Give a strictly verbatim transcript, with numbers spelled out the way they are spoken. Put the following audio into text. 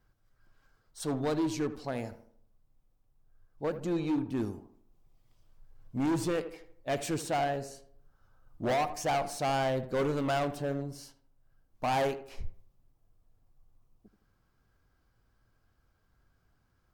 So what is your plan? What do you do? Music, exercise, walks outside, go to the mountains, bike.